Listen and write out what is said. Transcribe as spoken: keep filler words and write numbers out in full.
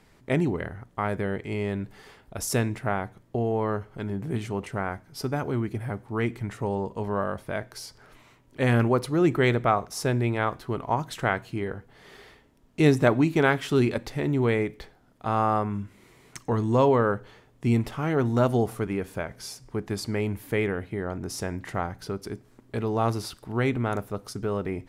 anywhere, either in a send track or an individual track. So that way we can have great control over our effects. And what's really great about sending out to an aux track here is that we can actually attenuate um, or lower the entire level for the effects with this main fader here on the send track. So it's, it, it allows us a great amount of flexibility